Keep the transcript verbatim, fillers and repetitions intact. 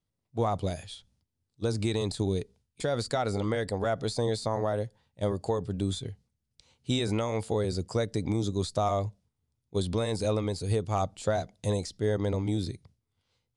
Boy Plash. Let's get into it. Travis Scott is an American rapper, singer, songwriter, and record producer. He is known for his eclectic musical style, which blends elements of hip-hop, trap, and experimental music.